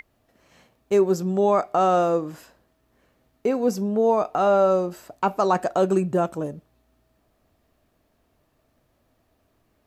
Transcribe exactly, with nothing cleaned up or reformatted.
It was more of, it was more of, I felt like an ugly duckling.